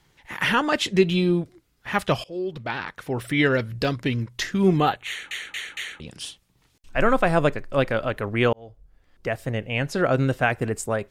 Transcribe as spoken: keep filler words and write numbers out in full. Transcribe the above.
How much did you have to hold back for fear of dumping too much? I don't know if I have like a like a like a real definite answer other than the fact that it's like